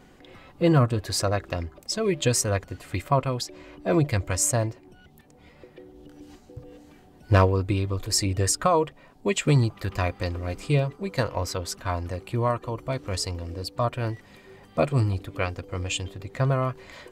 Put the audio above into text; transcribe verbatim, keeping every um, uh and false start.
in order to select them. So we just selected three photos and we can press send. Now we'll be able to see this code, which we need to type in right here. We can also scan the Q R code by pressing on this button, but we'll need to grant the permission to the camera.